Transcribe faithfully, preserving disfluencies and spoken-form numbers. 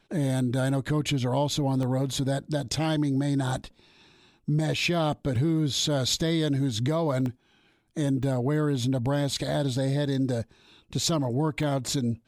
And I know coaches are also on the road, so that, that timing may not mesh up. But who's uh, staying, who's going, and uh, where is Nebraska at as they head into to summer workouts? And